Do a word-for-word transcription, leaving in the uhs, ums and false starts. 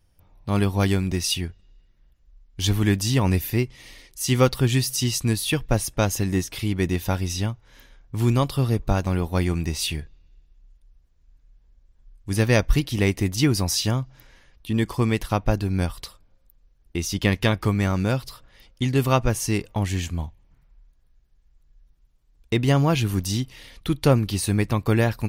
dans le royaume des cieux. Je vous le dis, en effet, si votre justice ne surpasse pas celle des scribes et des pharisiens, vous n'entrerez pas dans le royaume des cieux. Vous avez appris qu'il a été dit aux anciens, « Tu ne commettras pas de meurtre. » Et si quelqu'un commet un meurtre, il devra passer en jugement. Eh bien moi je vous dis, tout homme qui se met en colère contre